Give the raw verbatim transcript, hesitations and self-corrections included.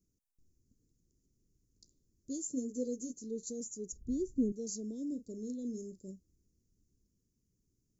Песня, где родители участвуют в песне, даже мама Камиль Аминка.